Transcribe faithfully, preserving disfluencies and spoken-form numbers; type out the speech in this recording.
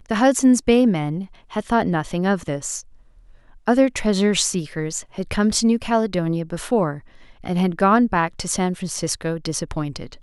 The Hudson's Bay men had thought nothing of this. Other treasure-seekers had come to New Caledonia before and had gone back to San Francisco disappointed.